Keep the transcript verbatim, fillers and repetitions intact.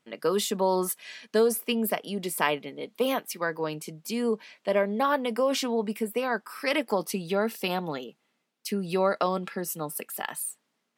negotiables, those things that you decided in advance you are going to do that are non-negotiable because they are critical to your family, to your own personal success.